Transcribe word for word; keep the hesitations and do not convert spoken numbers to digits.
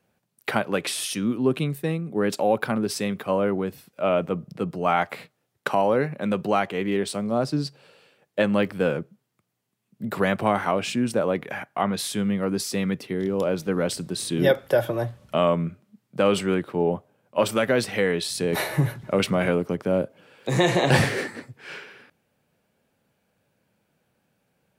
kind of like suit looking thing where it's all kind of the same color with uh, the the black collar and the black aviator sunglasses and like the grandpa house shoes that like I'm assuming are the same material as the rest of the suit. Yep, definitely. Um, that was really cool. Also, that guy's hair is sick. I wish my hair looked like that.